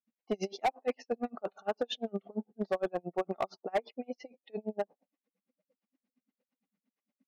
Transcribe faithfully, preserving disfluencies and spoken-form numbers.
Die sich abwechselnden quadratischen und runden Säulen wurden aus gleichmäßig dünnen